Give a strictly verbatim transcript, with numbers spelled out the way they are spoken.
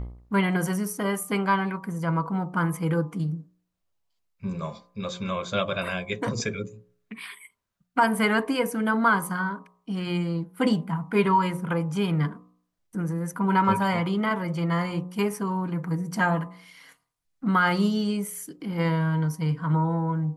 Bueno, no sé si ustedes tengan algo que se llama como panzerotti. No, no, su- no suena para nada que es Panzerotti. Panzerotti es una masa eh, frita, pero es rellena. Entonces es como una masa de Ok. harina rellena de queso, le puedes echar maíz, eh, no sé, jamón.